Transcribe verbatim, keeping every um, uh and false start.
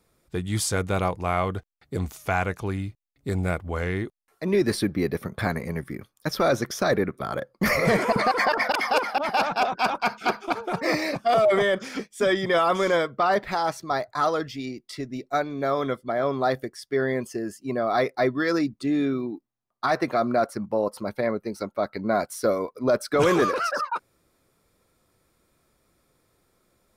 that you said that out loud, emphatically, in that way. I knew this would be a different kind of interview. That's why I was excited about it. Oh, man. So, you know, I'm going to bypass my allergy to the unknown of my own life experiences. You know, I, I really do. I think I'm nuts and bolts. My family thinks I'm fucking nuts. So let's go into this.